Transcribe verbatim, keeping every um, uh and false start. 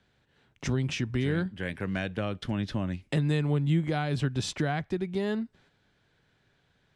drinks your beer. Drink, drank our Mad Dog twenty twenty. And then when you guys are distracted again,